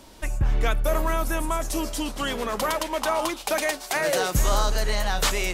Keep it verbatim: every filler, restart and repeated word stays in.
Got thirty rounds in my two two three. When I ride with my dog, we thuggin'. First I fuck her, then I feed